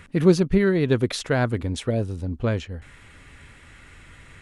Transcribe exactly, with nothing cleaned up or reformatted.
It was a period of extravagance rather than pleasure.